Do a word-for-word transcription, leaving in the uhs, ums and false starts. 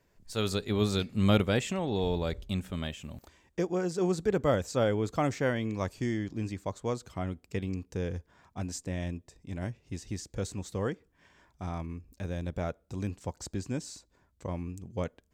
So was it, it was it motivational or like informational? It was it was a bit of both. So it was kind of sharing like who Lindsay Fox was, kind of getting to understand, you know, his his personal story, um, and then about the Lin Fox business from what